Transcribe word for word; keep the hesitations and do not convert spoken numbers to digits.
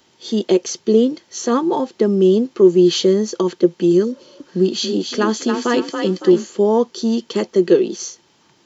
He explained some of the main provisions of the bill, which he classified into four key categories.